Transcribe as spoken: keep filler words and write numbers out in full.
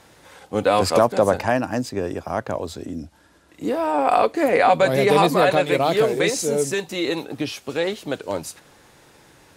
Und auch das glaubt aber kein einziger Iraker außer Ihnen. Ja, okay, aber ja, die haben ja eine Regierung, wenigstens äh sind die in Gespräch mit uns.